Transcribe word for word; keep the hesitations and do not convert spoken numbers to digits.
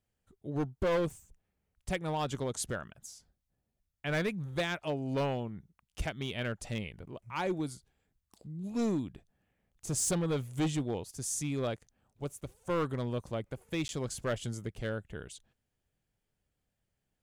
were both technological experiments. And I think that alone kept me entertained. I was glued to some of the visuals to see, like, what's the fur going to look like, the facial expressions of the characters.